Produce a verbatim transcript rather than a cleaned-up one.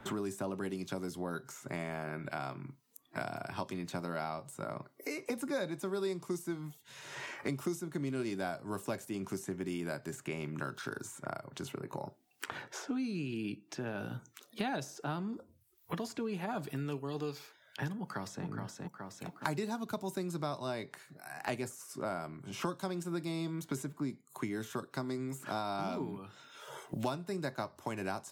really celebrating each other's works and um, uh, helping each other out. So it, it's good. It's a really inclusive, inclusive community that reflects the inclusivity that this game nurtures, uh, which is really cool. Sweet. Uh, yes. Um, what else do we have in the world of Animal Crossing? Crossing, crossing, crossing. I did have a couple things about, like, I guess, um, shortcomings of the game, specifically queer shortcomings. Um, Ooh. One thing that got pointed out